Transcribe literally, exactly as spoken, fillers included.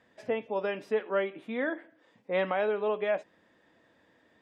tank will then sit right here, and my other little gas